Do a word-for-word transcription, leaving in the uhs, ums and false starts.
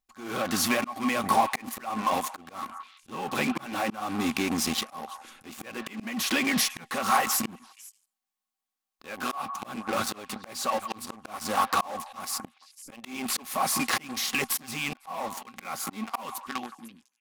Gehört, es wäre noch mehr Grog in Flammen aufgegangen. So bringt man eine Armee gegen sich auf. Ich werde den Menschling in Stücke reißen. Der Grabwandler sollte besser auf unsere Berserker aufpassen. Wenn die ihn zu fassen kriegen, schlitzen sie ihn auf und lassen ihn ausbluten.